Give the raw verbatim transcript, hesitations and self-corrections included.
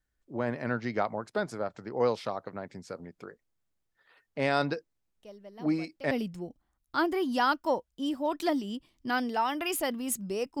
when energy got more expensive after the oil shock of nineteen seventy-three. And we ಆದ್ರೆ ಯಾಕೋ ಈ ಹೋಟ್ಲಲ್ಲಿ ನಾನ್ laundry service ಬೇಕು